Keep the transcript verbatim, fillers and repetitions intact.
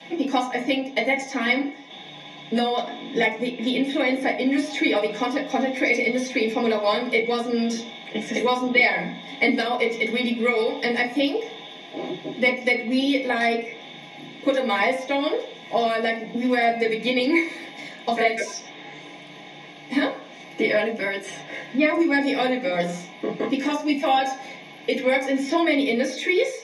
Because I think at that time, no, like the, the influencer industry or the content content creator industry in Formula One, it wasn't it wasn't there, and now it, it really grew. And I think that that we like put a milestone, or like we were at the beginning of that. Huh? The early birds. Yeah, we were the early birds because we thought it works in so many industries.